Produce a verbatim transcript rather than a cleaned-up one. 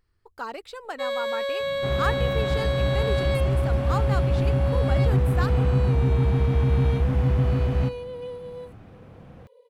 કાર્યક્ષમ બનાવવા માટે આર્ટિફિશિયલ ઇન્ટેલિજન્સની સંભાવના વિશે ખૂબ જ ઉત્સાહિત.